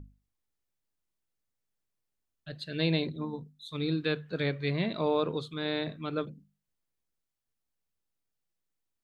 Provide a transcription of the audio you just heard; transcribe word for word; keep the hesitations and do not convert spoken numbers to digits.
अच्छा, नहीं नहीं, वो सुनील दत्त रहते हैं और उसमें मतलब।